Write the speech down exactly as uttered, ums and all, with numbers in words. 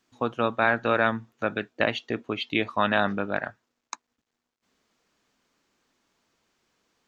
خود را بردارم و به دشت پشتی خانهام ببرم.